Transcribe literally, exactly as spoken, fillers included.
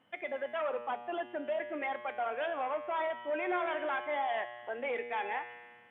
கிட்டத்தட்ட ஒரு பத்து லட்சம் பேருக்கு மேற்பட்டவர்கள் விவசாய தொழிலாளர்களாக வந்து இருக்காங்க.